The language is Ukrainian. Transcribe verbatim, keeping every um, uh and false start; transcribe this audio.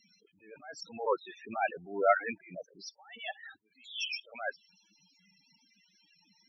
В дев'ятнадцятому році в фіналі були Аргентина та Іспанія, у дві тисячі чотирнадцятому